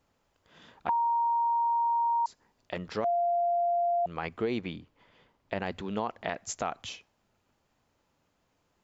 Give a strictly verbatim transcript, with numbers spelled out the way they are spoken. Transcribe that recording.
and dry in my gravy, and I do not add starch.